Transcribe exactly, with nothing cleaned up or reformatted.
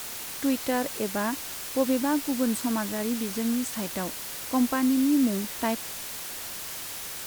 Twitter एबा बबेबा गुबुन समाजारि बिजोंनि साइटआव कम्पानिनि मुं टाइप